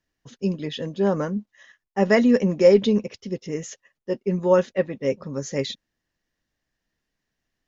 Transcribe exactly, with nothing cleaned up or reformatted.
of English and German, I value engaging activities that involve everyday conversation.